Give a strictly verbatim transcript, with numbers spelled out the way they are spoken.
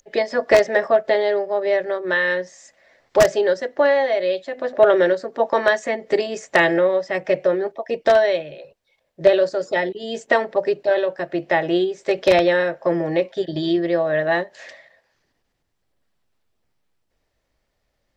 Pienso que es mejor tener un gobierno más, pues si no se puede de derecha, pues por lo menos un poco más centrista, ¿no? O sea, que tome un poquito de, de lo socialista, un poquito de lo capitalista y que haya como un equilibrio, ¿verdad?